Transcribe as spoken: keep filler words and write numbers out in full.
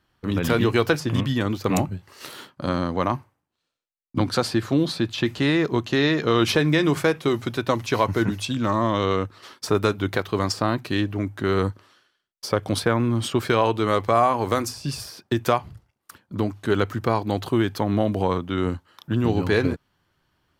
Méditerranée orientale, c'est Libye, mmh. hein, notamment. Mmh, oui. euh, voilà. Donc ça, c'est bon, c'est checké, ok. Euh, Schengen, au fait, euh, peut-être un petit rappel utile, hein, euh, ça date de quatre-vingt-cinq, et donc euh, ça concerne, sauf erreur de ma part, vingt-six États, donc euh, la plupart d'entre eux étant membres de l'Union européenne.